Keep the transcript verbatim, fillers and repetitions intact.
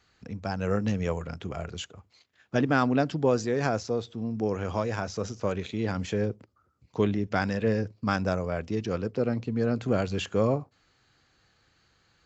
این بنرها رو نمی آوردن تو ورزشگاه. ولی معمولا تو بازی‌های حساس، تو اون برهه‌های حساس تاریخی همیشه کلی بنر من درآوردی جالب دارن که میارن تو ورزشگاه.